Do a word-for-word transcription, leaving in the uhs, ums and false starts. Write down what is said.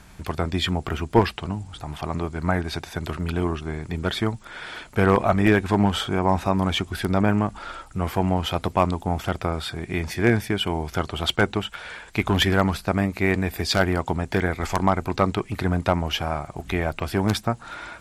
importantísimo presuposto, non? Estamos falando de máis de setecentos mil euros de, de inversión, pero a medida que fomos avanzando na execución da mesma, nos fomos atopando con certas incidencias ou certos aspectos que consideramos tamén que é necesario acometer e reformar, e, por tanto, incrementamos a, o que é a actuación esta